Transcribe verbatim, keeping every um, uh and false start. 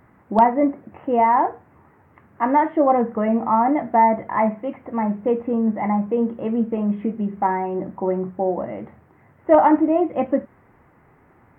wasn't clear. I'm not sure what was going on, but I fixed my settings and I think everything should be fine going forward. So on today's episode,